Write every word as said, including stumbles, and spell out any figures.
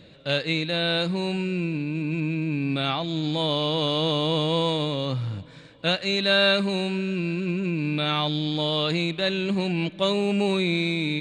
أإله مع الله أإله مع الله بل هم قوم